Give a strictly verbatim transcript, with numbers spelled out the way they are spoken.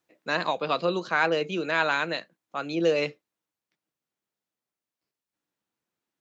นะออกไปขอโทษลูกค้าเลยที่อยู่หน้าร้านเนี่ยตอนนี้เลย